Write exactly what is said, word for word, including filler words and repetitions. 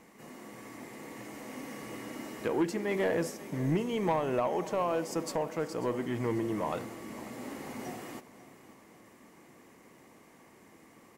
Der Ultimaker ist minimal lauter als der Soundtracks, aber wirklich nur minimal.